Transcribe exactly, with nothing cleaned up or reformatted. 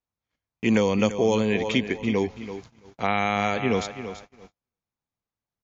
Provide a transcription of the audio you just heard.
you know, enough oil in it to keep it, you know, uh, you know,